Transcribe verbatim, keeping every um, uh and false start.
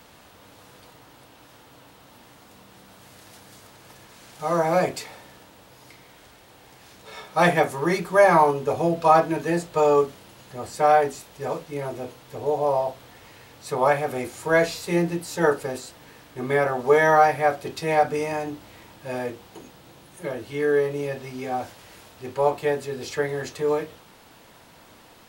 All right. I have reground the whole bottom of this boat, the sides, the, you know, the, the whole hull. So I have a fresh sanded surface no matter where I have to tab in, uh, adhere any of the, uh, the bulkheads or the stringers to it.